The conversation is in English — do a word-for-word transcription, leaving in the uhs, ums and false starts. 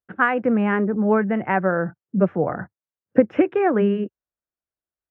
high demand more than ever before, particularly